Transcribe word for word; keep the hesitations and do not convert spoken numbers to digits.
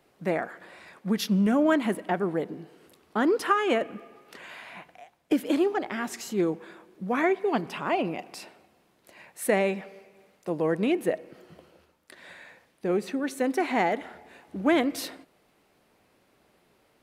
there, which no one has ever ridden. Untie it. If anyone asks you, why are you untying it? Say, the Lord needs it. Those who were sent ahead went